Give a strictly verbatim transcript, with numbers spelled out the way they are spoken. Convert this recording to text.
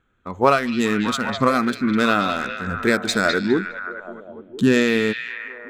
αγόραγε μέσα, αγόραγα μέσα στην ημέρα τρία τέσσερα Red Bull και